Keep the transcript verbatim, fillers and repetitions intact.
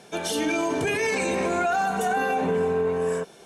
Would you be